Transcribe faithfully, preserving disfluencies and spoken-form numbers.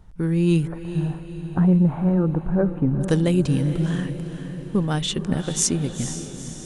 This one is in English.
Breathe. I inhaled the perfume of the lady in black, whom I should never see again.